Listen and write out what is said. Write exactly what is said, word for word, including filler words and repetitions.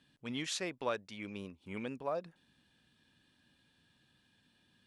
When you say blood, do you mean human blood?